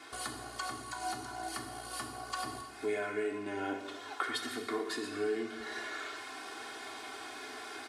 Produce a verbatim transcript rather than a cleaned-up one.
We are in uh, Christopher Brooks's room.